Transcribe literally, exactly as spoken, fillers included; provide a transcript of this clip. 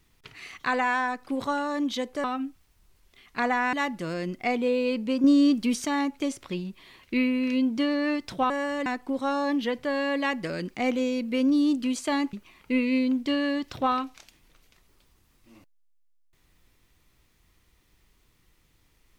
À la couronne je te à la, la donne, elle est bénie du Saint-Esprit. Une, deux, trois, la couronne, je te la donne, elle est bénie du Saint-Esprit. Une, deux, trois.